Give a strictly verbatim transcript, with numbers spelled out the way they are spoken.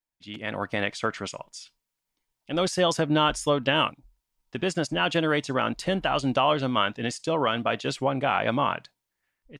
and organic search results. And those sales have not slowed down. The business now generates around ten thousand dollars a month and is still run by just one guy, Ahmad.